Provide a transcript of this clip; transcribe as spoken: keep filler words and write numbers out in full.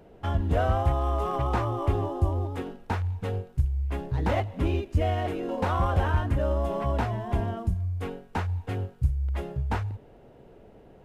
I know. Let me tell you all I know now.